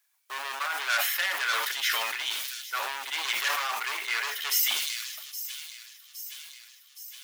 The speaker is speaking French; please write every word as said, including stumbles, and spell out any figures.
Au moment de la fin de l'Autriche-Hongrie, la Hongrie est démembrée et rétrécie.